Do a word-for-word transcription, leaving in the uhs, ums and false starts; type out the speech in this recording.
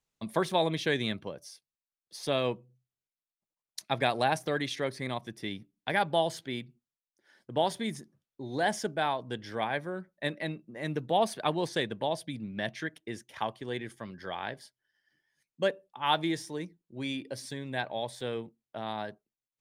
Um, first of all, let me show you the inputs. So I've got last thirty strokes hanging off the tee. I got ball speed. The ball speed's less about the driver. And and and the ball, I will say the ball speed metric is calculated from drives. But obviously, we assume that also uh,